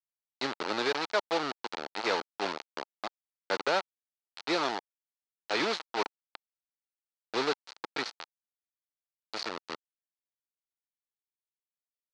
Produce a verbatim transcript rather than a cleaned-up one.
Вы наверняка помните, я вот помню, когда членом Союза было